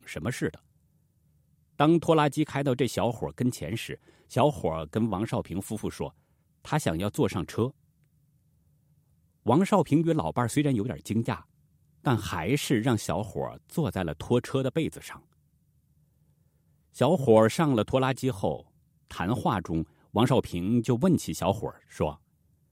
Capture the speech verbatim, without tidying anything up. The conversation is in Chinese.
什么似的。当拖拉机开到这小伙跟前时，小伙跟王少平夫妇说，他想要坐上车。王少平与老伴虽然有点惊讶，但还是让小伙坐在了拖车的被子上。小伙上了拖拉机后，谈话中王少平就问起小伙说，